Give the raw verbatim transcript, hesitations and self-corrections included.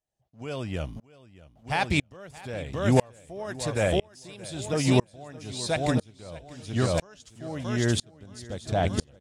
William, William, happy birthday. Happy birthday. You are four you today. Are four it seems today. As though you were born just seconds ago. Your first four years have been spectacular.